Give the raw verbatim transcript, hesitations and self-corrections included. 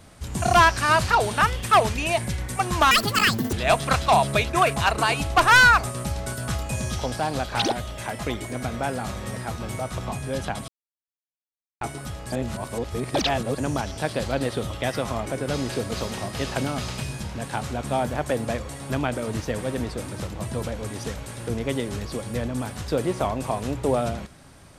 ราคาเท่านั้นเท่านี้มันมาแล้วประกอบไปด้วยอะไรบ้างโครงสร้างราคาขายปลีกน้ำมันบ้านเราเนี่ยนะครับมันก็ประกอบด้วยสามครับถ้าหมอเขาซื้อแก๊สแล้วน้ำมันถ้าเกิดว่าในส่วนของแก๊สโซฮอล์ก็จะต้องมีส่วนผสมของเอทานอลนะครับแล้วก็ถ้าเป็นน้ำมันไบโอดีเซลก็จะมีส่วนผสมของตัวไบโอดีเซลตรงนี้ก็จะอยู่ในส่วนเนื้อน้ำมันส่วนที่สองของตัว